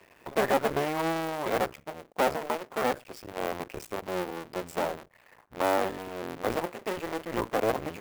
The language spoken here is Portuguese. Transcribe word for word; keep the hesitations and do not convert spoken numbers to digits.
uma pegada meio, era tipo quase um Minecraft, assim, né, na questão do, do design. Mas, mas eu nunca entendi muito o jogo, cara, era muito